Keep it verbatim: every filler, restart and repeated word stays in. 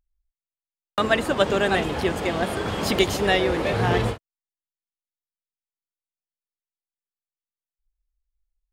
あんまりそば取らないように気をつけます。刺激しないように。はい。